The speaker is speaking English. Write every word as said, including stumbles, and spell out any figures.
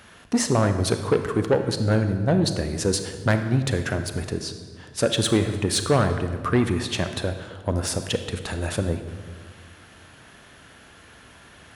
This line was equipped with what was known in those days as magnetotransmitters, such as we have described in a previous chapter on the subject of telephony.